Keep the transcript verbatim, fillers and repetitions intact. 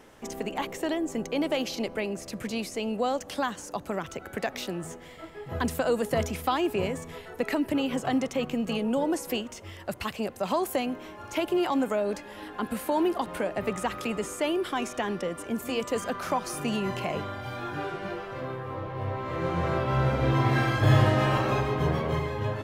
For the excellence and innovation it brings to producing world-class operatic productions. And for over thirty-five years, the company has undertaken the enormous feat of packing up the whole thing, taking it on the road, and performing opera of exactly the same high standards in theatres across the U K.